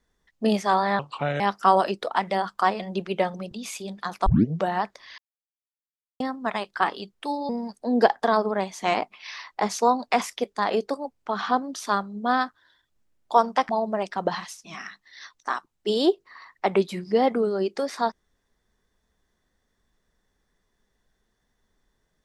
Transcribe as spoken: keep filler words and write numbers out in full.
Misalnya Oke. kayak kalau itu adalah klien di bidang medisin atau obat, ya mereka itu nggak terlalu rese, as long as kita itu paham sama konteks mau mereka bahasnya. Tapi ada juga dulu itu salah